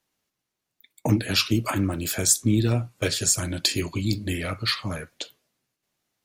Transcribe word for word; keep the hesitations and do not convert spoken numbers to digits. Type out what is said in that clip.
Und er schrieb ein Manifest nieder, welches seine Theorie näher beschreibt.